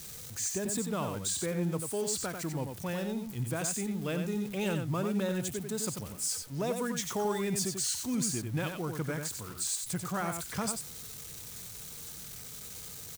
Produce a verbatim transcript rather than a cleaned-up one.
Extensive knowledge spanning the full spectrum of planning, investing, lending, and money management disciplines. Leverage Corient's exclusive network of experts to craft custom